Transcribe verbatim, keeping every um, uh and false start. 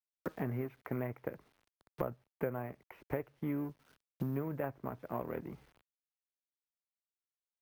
and he's connected. But then I expect you knew that much already.